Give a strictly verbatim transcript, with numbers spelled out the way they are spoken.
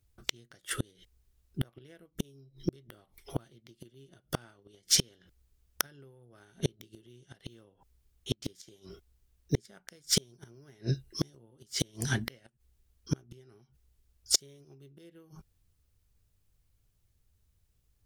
tye ka cwer dok lyeto piny me dok wa i digri apar wiye acel ka lubo wa i digri aryo i dye ceng nicake ceng angwen me o i ceng adek ma bino ceng obedo